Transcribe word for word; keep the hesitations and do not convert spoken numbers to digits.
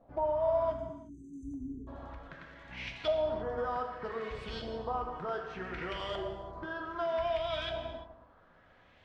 Что жрет трусин за чужой спиной?